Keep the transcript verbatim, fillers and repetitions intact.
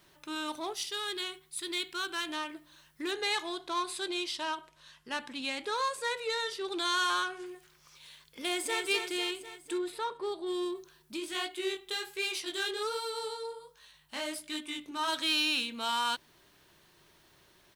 Peu ronchonnet, ce n'est pas banal, le maire ôtant son écharpe, la pliait dans un vieux journal. Les invités, tous en courroux, disaient tu te fiches de nous, est-ce que tu te maries, ma...